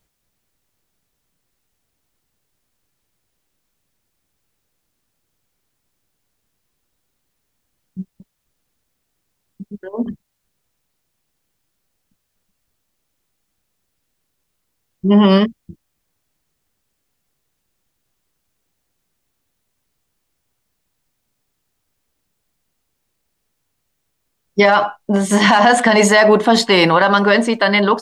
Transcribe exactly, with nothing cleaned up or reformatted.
Mhm. Ja, das, das kann ich sehr gut verstehen. Oder man gönnt sich dann den Luxus.